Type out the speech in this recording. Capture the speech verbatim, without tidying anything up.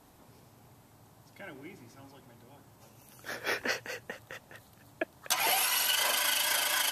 It's kind of wheezy, sounds like my dog.